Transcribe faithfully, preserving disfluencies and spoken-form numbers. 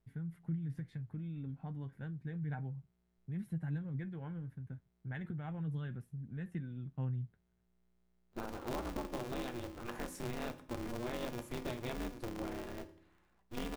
فاهم، في كل سيكشن كل محاضره فاهم تلاقيهم بيلعبوها. نفسي اتعلمها بجد وعمري ما فهمتها، مع اني كنت بلعبها وانا صغير بس ناسي القوانين. لا لا، هو انا برضه والله يعني انا حاسس ان هي تكون هوايه مفيده جامد ولينا